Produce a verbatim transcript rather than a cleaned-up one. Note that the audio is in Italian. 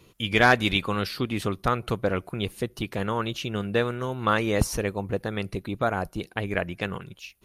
I gradi riconosciuti soltanto per alcuni effetti canonici non devono mai essere completamente equiparati ai gradi canonici.